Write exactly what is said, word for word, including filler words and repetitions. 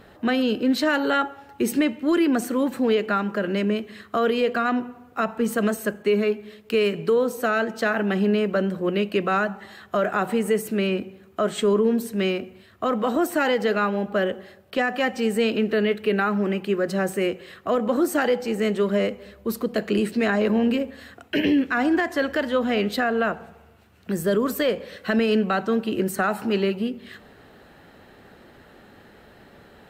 मैं इंशाअल्लाह इसमें पूरी मसरूफ़ हूँ ये काम करने में। और ये काम आप भी समझ सकते हैं कि दो साल चार महीने बंद होने के बाद और ऑफिसेस में और शोरूम्स में और बहुत सारे जगहों पर क्या क्या चीज़ें इंटरनेट के ना होने की वजह से और बहुत सारे चीज़ें जो है उसको तकलीफ़ में आए होंगे। आइंदा चलकर जो है इंशाअल्लाह ज़रूर से हमें इन बातों की इंसाफ मिलेगी।